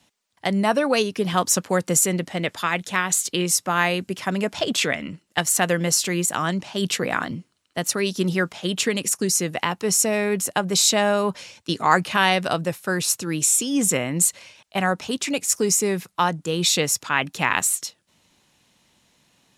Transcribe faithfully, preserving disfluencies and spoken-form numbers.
Another way you can help support this independent podcast is by becoming a patron of Southern Mysteries on Patreon. That's where you can hear patron-exclusive episodes of the show, the archive of the first three seasons, and our patron-exclusive Audacious podcast.